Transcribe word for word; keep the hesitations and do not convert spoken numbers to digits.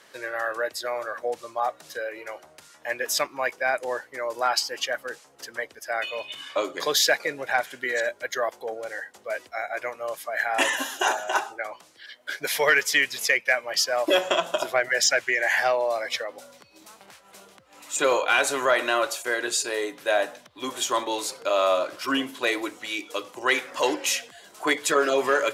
in our red zone or holding them up to, you know, end it, something like that, or, you know, a last-ditch effort to make the tackle. Okay. Close second would have to be a, a drop goal winner, but I, I don't know if I have, uh, you know, the fortitude to take that myself. If I miss, I'd be in a hell of a lot of trouble. So as of right now, it's fair to say that Lucas Rumble's uh, dream play would be a great poach, quick turnover, a